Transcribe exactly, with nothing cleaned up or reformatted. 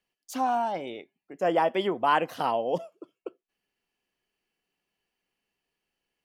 ใช่จะย้ายไปอยู่บ้านเขา